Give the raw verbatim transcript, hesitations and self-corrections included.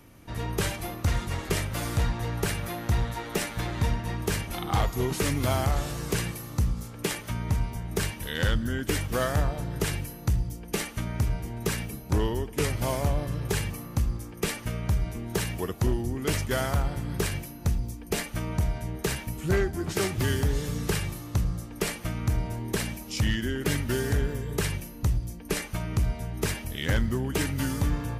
I told some lies and made you cry, broke your heart. What a foolish guy. Played with your head, cheated in bed, and though you knew